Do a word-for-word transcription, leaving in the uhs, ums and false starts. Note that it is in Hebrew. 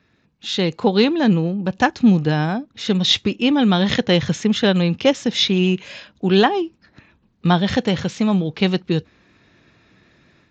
שקוראים לנו בתת מודע, שמשפיעים על מערכת היחסים שלנו עם כסף, שהיא אולי מערכת היחסים המורכבת ביותר.